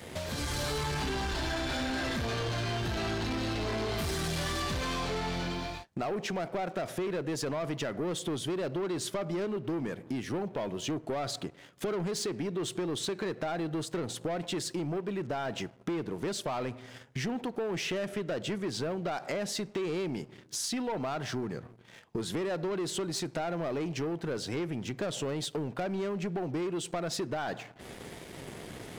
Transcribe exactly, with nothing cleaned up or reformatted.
Na última quarta-feira, dezenove de agosto, os vereadores Fabiano Dumer e João Paulo Zilkowski foram recebidos pelo secretário dos Transportes e Mobilidade, Pedro Westphalen, junto com o chefe da divisão da S T M, Silomar Júnior. Os vereadores solicitaram, além de outras reivindicações, um caminhão de bombeiros para a cidade.